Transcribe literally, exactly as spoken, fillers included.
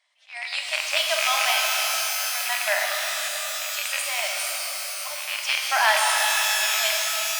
Here, you can take a moment to remember who Jesus is, what he did for us in